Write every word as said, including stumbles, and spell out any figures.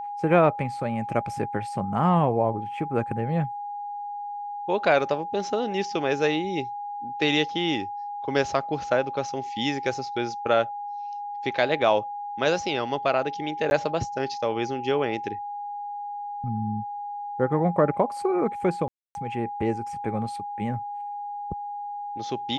Você já pensou em entrar pra ser personal ou algo do tipo da academia? Pô, cara, eu tava pensando nisso, mas aí teria que começar a cursar educação física, essas coisas pra ficar legal. Mas assim, é uma parada que me interessa bastante. Talvez um dia eu entre. Hum, pior que eu concordo. Qual que, seu- que foi o seu máximo de peso que você pegou no supino? No supino.